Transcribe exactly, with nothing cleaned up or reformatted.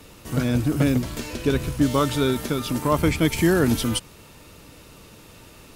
and, and get a few bugs, uh, some crawfish next year and some